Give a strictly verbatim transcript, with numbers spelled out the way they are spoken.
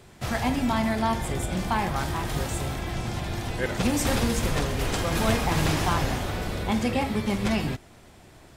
For any minor lapses in firearm accuracy. Use your boost ability to avoid enemy fire, and to get within range.